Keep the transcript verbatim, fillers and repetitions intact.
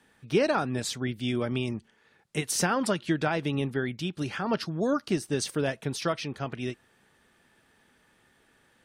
get on this review? I mean, it sounds like you're diving in very deeply. How much work is this for that construction company that